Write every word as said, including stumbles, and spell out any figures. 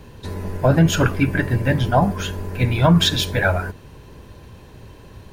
Poden sortir pretendents nous que ni hom s'esperava.